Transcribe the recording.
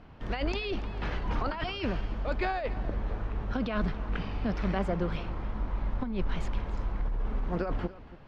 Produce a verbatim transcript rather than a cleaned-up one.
Manny, on arrive. Ok. Regarde, notre base adorée. On y est presque. On doit pouvoir...